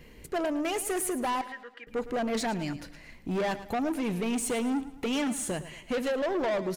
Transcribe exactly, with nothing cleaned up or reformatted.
pela necessidade do que por planejamento. E a convivência intensa revelou logo